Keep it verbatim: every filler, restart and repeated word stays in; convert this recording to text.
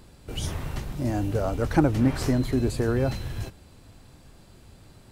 And uh, they're kind of mixed in through this area.